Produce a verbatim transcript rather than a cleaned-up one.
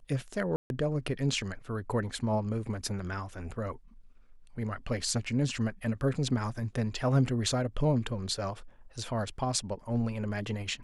If there were a delicate instrument for recording small movements in the mouth and throat, we might place such an instrument in a person's mouth and then tell him to recite a poem to himself as far as possible only in imagination.